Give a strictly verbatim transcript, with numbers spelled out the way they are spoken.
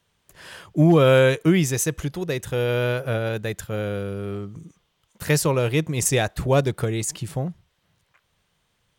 Où euh, eux, ils essaient plutôt d'être, euh, euh, d'être euh, très sur le rythme et c'est à toi de coller ce qu'ils font.